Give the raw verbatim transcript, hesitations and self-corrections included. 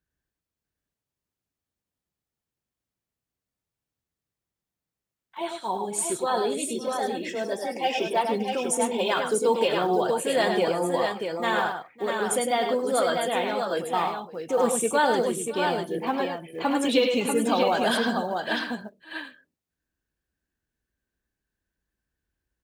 还好，我习惯了，因为的确像你说的，最开始家庭的重心培养就都给了我，资源给了我，那我我现在工作了，自然要回报，就我习惯了就是这样子，他们他们其实也挺心疼我的。